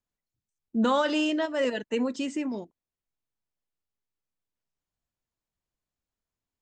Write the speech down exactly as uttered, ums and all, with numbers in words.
No, Lina, me divertí muchísimo.